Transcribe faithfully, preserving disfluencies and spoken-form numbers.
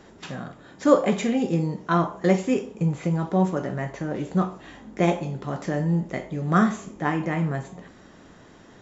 yeah so actually in our let's say in Singapore for that matter it's not that important that you must die die must